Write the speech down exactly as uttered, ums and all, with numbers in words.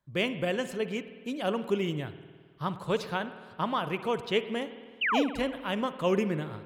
Bank balance ᱞᱟᱹᱜᱤᱫ ᱤᱧ ᱟᱞᱚᱢ ᱠᱩᱞᱤᱭᱤᱧᱟ ᱾ ᱟᱢ ᱠᱷᱚᱡ ᱠᱷᱟᱱ ᱟᱢᱟᱜ ᱨᱮᱠᱚᱨᱰ ᱪᱮᱠ ᱢᱮ ᱾ ᱤᱧ ᱴᱷᱮᱱ ᱟᱭᱢᱟ ᱠᱟᱹᱣᱰᱤ ᱢᱮᱱᱟᱜᱼᱟ ᱾